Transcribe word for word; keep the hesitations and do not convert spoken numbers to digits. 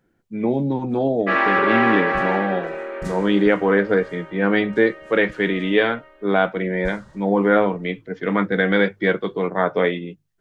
No, no, no, terrible, no, no me iría por esa, definitivamente preferiría la primera, no volver a dormir, prefiero mantenerme despierto todo el rato ahí